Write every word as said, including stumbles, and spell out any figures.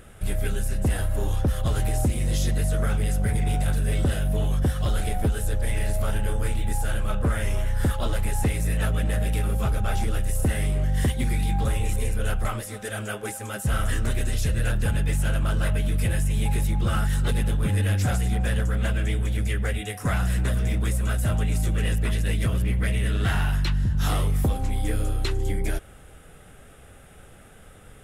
I can feel is a devil. All I can see is the shit that's around me is bringing me down to their level. All I can feel is the pain that is finding a way deep inside of my brain. All I can say is that I would never give a fuck about you like the same. You can keep playing these games, but I promise you that I'm not wasting my time. Look at the shit that I've done up inside of my life, but you cannot see it cause you blind. Look at the way that I try, so you better remember me when you get ready to cry. Never be wasting my time with these stupid ass bitches, they always be ready to lie. Oh, fuck me up, you got